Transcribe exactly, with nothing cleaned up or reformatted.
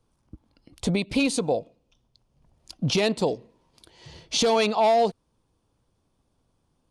to be peaceable, gentle, showing all